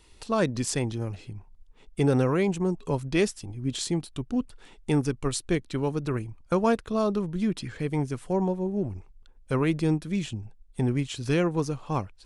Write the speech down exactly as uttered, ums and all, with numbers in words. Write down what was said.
light descending on him, in an arrangement of destiny which seemed to put, in the perspective of a dream, a white cloud of beauty having the form of a woman, a radiant vision in which there was a heart,